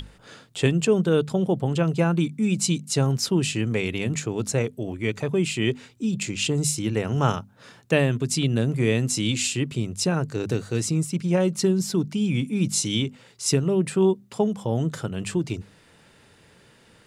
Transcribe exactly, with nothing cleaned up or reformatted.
沉重的通货膨胀压力预计将促使美联储在五月开会时一举升息两码，但不计能源及食品价格的核心 C P I 增速低于预期，显露出通膨可能触顶。